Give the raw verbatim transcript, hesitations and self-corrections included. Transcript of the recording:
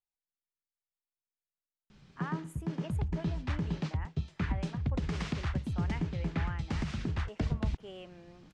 Ah, sí, esa historia es muy linda, además porque el personaje de Moana es como que, mm,